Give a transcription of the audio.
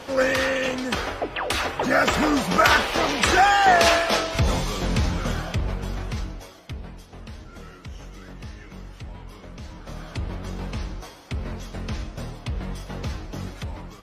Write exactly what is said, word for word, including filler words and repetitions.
Bling! Guess who's back from jail?